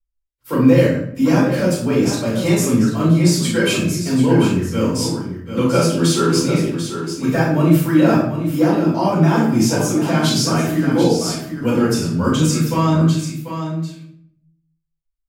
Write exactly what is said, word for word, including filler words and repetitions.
From there, the app cuts waste by canceling your unused subscriptions and lowering your bills. No customer service needed. With that money freed up, the app will automatically set some cash aside for your goals, whether it's an emergency fund,